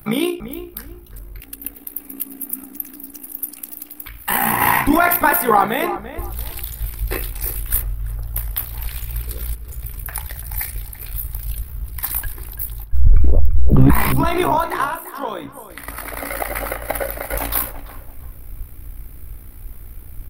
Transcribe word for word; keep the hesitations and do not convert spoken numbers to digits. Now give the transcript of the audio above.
Me? Me? Ah, two X spicy ramen? Flaming hot asteroids!